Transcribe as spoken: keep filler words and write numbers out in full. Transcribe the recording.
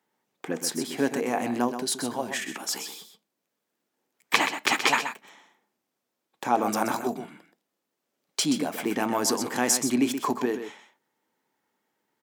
Plötzlich hörte er ein lautes Geräusch über sich. Klack, klack, klack. Talon sah nach oben. Tigerfledermäuse umkreisten die Lichtkuppel.